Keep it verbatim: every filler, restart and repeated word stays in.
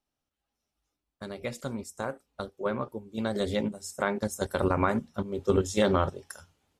En aquesta amistat, el poema combina llegendes franques de Carlemany amb mitologia nòrdica.